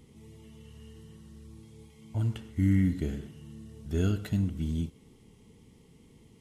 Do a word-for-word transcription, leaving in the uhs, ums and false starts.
und Hügel wirken wie